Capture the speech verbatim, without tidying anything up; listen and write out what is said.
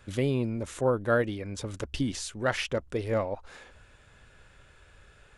vain the four guardians of the peace rushed up the hill.